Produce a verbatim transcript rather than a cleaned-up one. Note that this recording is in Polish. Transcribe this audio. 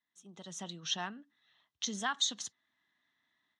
z interesariuszem, czy zawsze